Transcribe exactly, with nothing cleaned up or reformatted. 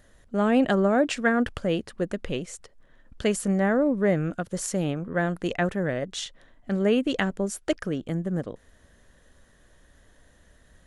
Line a large round plate with the paste, place a narrow rim of the same round the outer edge, and lay the apples thickly in the middle.